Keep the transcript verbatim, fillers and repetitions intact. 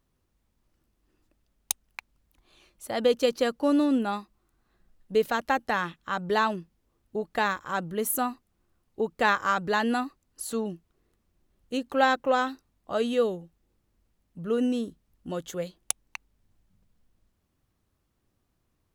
Sabecece kununu befatata ablau, uka ablesan, uka ablana su, ikluakua oyo bluni mochwe.